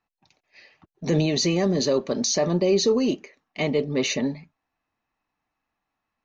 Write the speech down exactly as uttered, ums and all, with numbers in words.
The museum is open seven days a week and admission